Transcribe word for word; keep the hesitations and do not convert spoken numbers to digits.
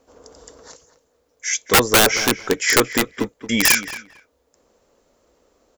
Что за ошибка? Чё ты тупишь?